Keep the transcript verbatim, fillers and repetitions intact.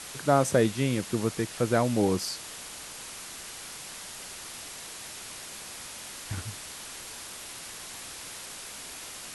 Tem que dar uma saidinha, porque eu vou ter que fazer almoço.